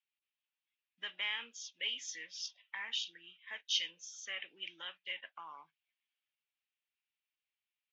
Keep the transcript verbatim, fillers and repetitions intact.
The band's bassist, Ashley Hutchins, said We loved it all.